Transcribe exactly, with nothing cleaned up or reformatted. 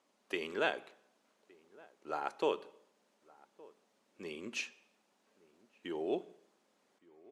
Tényleg? Látod? Nincs? Jó?